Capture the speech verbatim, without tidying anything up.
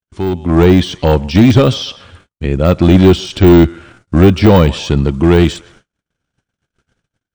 full grace of Jesus. May that lead us to rejoice in the grace